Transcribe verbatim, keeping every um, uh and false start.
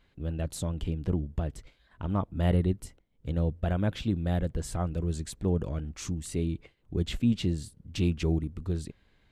when that song came through, but I'm not mad at it, you know, but I'm actually mad at the sound that was explored on True Say, which features Jay Jody, because